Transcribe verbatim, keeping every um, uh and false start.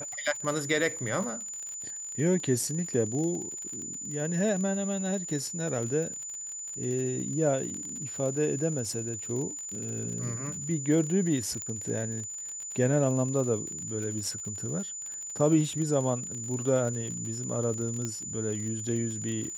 paylaşmanız gerekmiyor ama. Yok, kesinlikle bu yani hemen hemen herkesin herhalde e, ya ifade edemese de çoğu e, Hı hı. bir gördüğü bir sıkıntı, yani genel anlamda da böyle bir sıkıntı var. Tabii hiçbir zaman burada hani bizim aradığımız böyle yüzde yüz bir